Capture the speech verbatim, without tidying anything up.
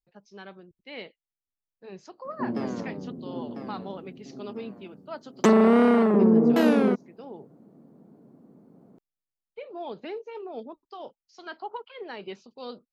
立ち並ぶんで、うん、そこは確かにちょっと、まあもうメキシコの雰囲気とはちょっと違うなっていう感じはあるんですけど、でも全然もう本当、そんな徒歩圏内でそこ